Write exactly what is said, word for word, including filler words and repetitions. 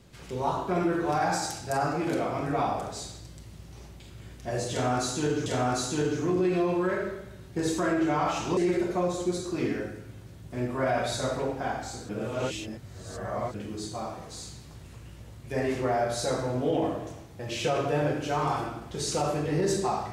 Locked under glass, valued at one hundred dollars. As John stood, John stood drooling over it, his friend Josh looked to see if the coast was clear and grabbed several packs of it into his pockets. Then he grabbed several more and shoved them at John to stuff into his pocket.